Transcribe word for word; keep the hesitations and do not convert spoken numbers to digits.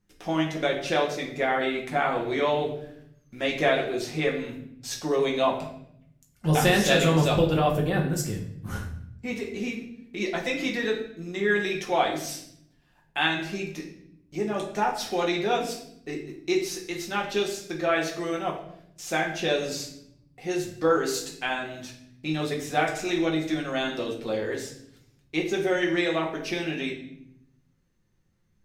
point about Chelsea and Gary Cahill, we all make out it was him screwing up. Well, Sanchez almost up. pulled it off again in this game. he, did, he he I think he did it nearly twice, and he did, you know, that's what he does. It, it's it's not just the guy screwing up. Sanchez, his burst, and he knows exactly what he's doing around those players. It's a very real opportunity